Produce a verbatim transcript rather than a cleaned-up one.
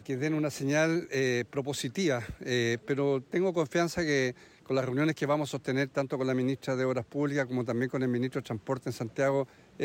Que den una señal eh, propositiva, eh, pero tengo confianza que con las reuniones que vamos a sostener tanto con la ministra de Obras Públicas como también con el ministro de Transporte en Santiago,